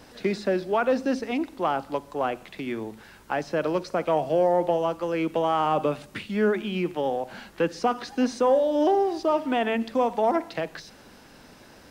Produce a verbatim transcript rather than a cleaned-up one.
He says, what does this ink blot look like to you? I said, it looks like a horrible, ugly blob of pure evil that sucks the souls of men into a vortex